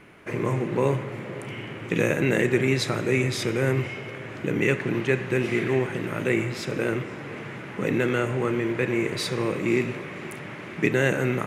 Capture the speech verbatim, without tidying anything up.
رحمه الله إلى أن إدريس عليه السلام لم يكن جدا لنوح عليه السلام، وإنما هو من بني إسرائيل بناء